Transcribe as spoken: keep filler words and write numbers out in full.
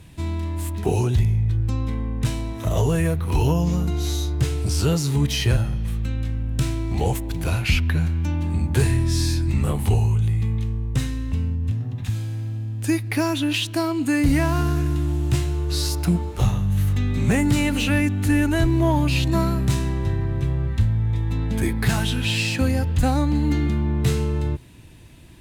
В полі, але як голос зазвучав, мов пташка десь на волі. Ти кажеш, там, де я ступав, мені вже йти не можна. Ти кажеш, що я там